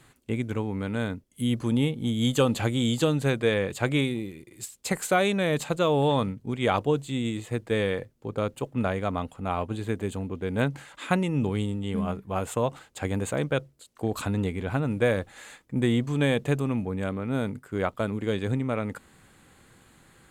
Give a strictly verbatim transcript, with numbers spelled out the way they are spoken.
얘기 들어보면은 이분이 이 이전 자기 이전 세대 자기 책 사인회에 찾아온 우리 아버지 세대보다 조금 나이가 많거나 아버지 세대 정도 되는 한인 노인이 음. 와, 와서 자기한테 사인 받고 가는 얘기를 하는데 근데 이분의 태도는 뭐냐면은 그 약간 우리가 이제 흔히 말하는